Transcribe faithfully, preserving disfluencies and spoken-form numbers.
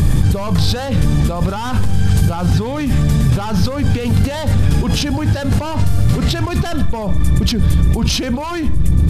Dobrze, dobra. Gazuj, gazuj, pięknie. Utrzymuj tempo, utrzymuj tempo. Utrzymuj.